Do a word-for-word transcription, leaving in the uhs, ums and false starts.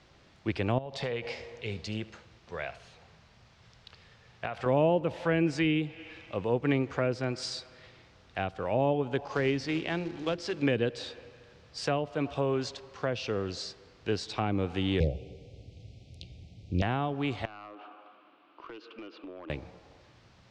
We can all take a deep breath. After all the frenzy of opening presents, after all of the crazy, and let's admit it, self-imposed pressures this time of the year, now we have Christmas morning.